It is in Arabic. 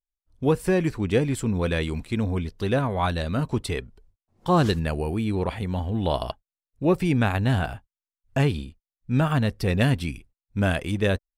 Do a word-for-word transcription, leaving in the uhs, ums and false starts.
والثالث جالس ولا يمكنه الاطلاع على ما كتب. قال النووي رحمه الله: وفي معناه، أي معنى التناجي، ما إذا